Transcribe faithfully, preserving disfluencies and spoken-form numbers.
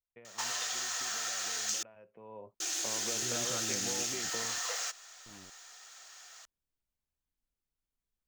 कि हमारा ग्रुप भी बड़ा बहुत बड़ा है तो अगर ट्रैवल टेबल होगी तो हुँ।